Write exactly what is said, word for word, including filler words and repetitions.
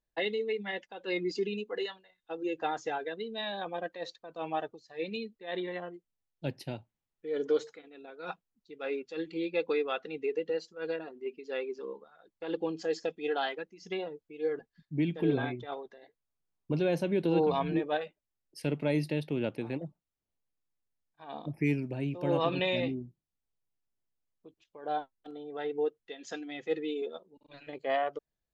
है नहीं भाई, मैथ का तो एबीसीडी नहीं पढ़ी हमने, अब ये कहाँ से आ गया भाई, मैं हमारा टेस्ट का तो हमारा कुछ है ही नहीं तैयारी है यार। अच्छा। फिर दोस्त कहने लगा कि भाई चल ठीक है कोई बात नहीं, दे दे टेस्ट वगैरह, देखी जाएगी जो होगा। कल कौन सा इसका पीरियड आएगा, तीसरे पीरियड बिल्कुल चलना है, भाई। क्या होता है। मतलब ऐसा भी होता था तो कभी, हमने भाई, सरप्राइज टेस्ट हो जाते थे हाँ ना। तो हाँ, फिर भाई तो पढ़ा तो कुछ हमने है नहीं। कुछ पढ़ा नहीं भाई, बहुत टेंशन में। फिर भी उन्होंने कहा